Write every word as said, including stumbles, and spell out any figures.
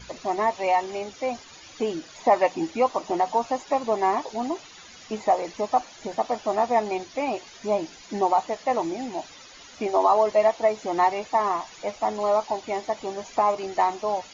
La persona realmente sí se arrepintió, porque una cosa es perdonar uno y saber si esa, si esa persona realmente hey, no va a hacerte lo mismo, si no va a volver a traicionar esa, esa nueva confianza que uno está brindando